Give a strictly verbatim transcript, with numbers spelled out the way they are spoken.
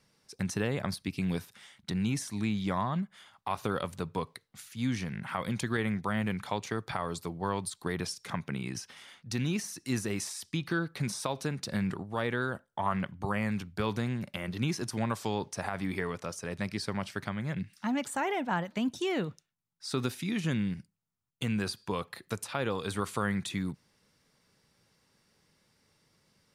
And today I'm speaking with Denise Lee Yon, author of the book Fusion: How Integrating Brand and Culture Powers the World's Greatest Companies. Denise is a speaker, consultant, and writer on brand building. And Denise, it's wonderful to have you here with us today. Thank you so much for coming in. I'm excited about it. Thank you. So the fusion in this book, the title is referring to